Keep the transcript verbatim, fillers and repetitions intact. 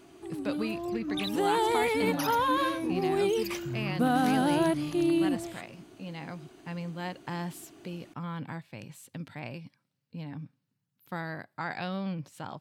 But we, we forget the last part in love, you know, and really let us pray, you know. I mean, let us be on our face and pray, you know, for our own self